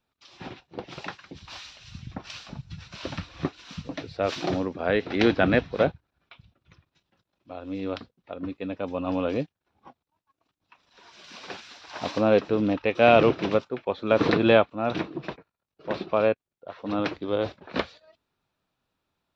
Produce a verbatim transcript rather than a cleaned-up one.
চাওক মোৰ ভাই সিও জানে পুৰা বাৰ্মি বাৰ্মি কেনেকৈ বনাব লাগে। আপোনাৰ এইটো মেটেকা আৰু কিবাটো পচলা খুজিলে আপোনাৰ পচপাৰেত আপোনাৰ কিবা